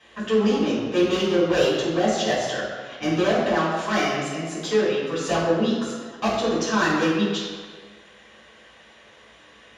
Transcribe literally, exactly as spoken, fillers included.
After leaving, they made their way to Westchester and there found friends and security for several weeks, up to the time they reached